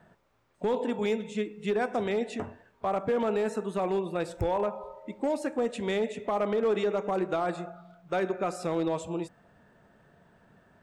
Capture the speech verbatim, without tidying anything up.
contribuindo di, diretamente para a permanência dos alunos na escola e, consequentemente, para a melhoria da qualidade da educação em nosso município.